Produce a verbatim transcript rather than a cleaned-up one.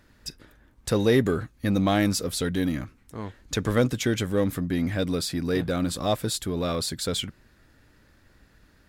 to labor in the mines of Sardinia. Oh. To prevent the Church of Rome from being headless, he laid yeah. down his office to allow a successor to